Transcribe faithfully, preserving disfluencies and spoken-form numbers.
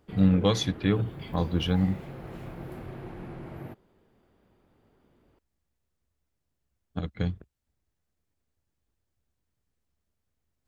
Um negócio teu, algo do género. Ok.